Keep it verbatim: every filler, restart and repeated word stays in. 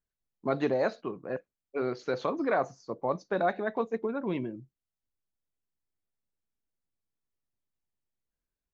Mas de resto, é, é é só desgraça. Você só pode esperar que vai acontecer coisa ruim mesmo.